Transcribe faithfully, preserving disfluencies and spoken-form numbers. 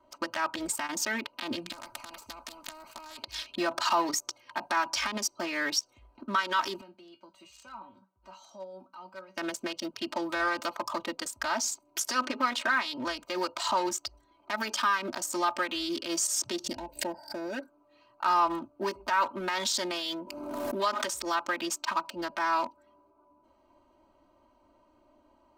without being censored, and if your account is not being verified, your post about tennis players might not even be able to show. The whole algorithm is making people very difficult to discuss. Still, people are trying. Like, they would post every time a celebrity is speaking up for her, um, without mentioning what the celebrity is talking about.